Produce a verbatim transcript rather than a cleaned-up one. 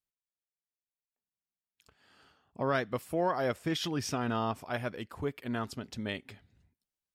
All right, before I officially sign off, I have a quick announcement to make.